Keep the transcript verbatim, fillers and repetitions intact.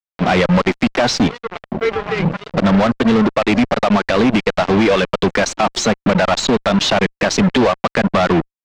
ayam modifikasi. Penemuan penyelundupan ini pertama kali diketahui oleh petugas Afsek Bandara Sultan Syarif Qasim kedua Pekanbaru